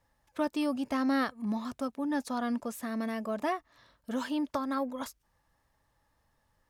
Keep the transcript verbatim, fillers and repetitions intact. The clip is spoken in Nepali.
प्रतियोगितामा महत्त्वपूर्ण चरणको सामना गर्दा रहिम तनाउग्रस्त